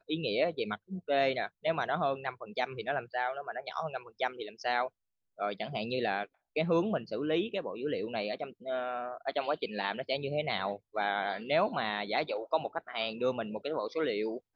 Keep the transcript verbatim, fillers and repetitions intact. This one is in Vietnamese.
ý nghĩa về mặt thống kê nè, nếu mà nó hơn năm phần trăm thì nó làm sao, nếu mà nó nhỏ hơn năm phần trăm thì làm sao, rồi chẳng hạn như là cái hướng mình xử lý cái bộ dữ liệu này ở trong uh, ở trong quá trình làm nó sẽ như thế nào. Và nếu mà giả dụ có một khách hàng đưa mình một cái bộ số liệu